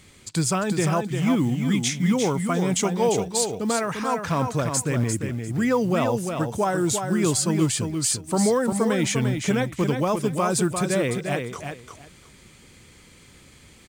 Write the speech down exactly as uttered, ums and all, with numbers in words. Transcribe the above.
It's designed, designed to help, to help you reach, reach your financial, financial goals, goals, no matter, no how, matter complex how complex they may be. Real wealth, real wealth requires, requires real solutions. Real solutions. For more information, For more information connect, connect with a wealth advisor, advisor today, today at